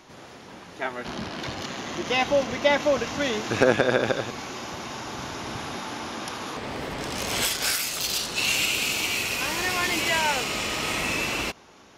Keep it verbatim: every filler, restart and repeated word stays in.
Cameron. Be careful, be careful, the tree.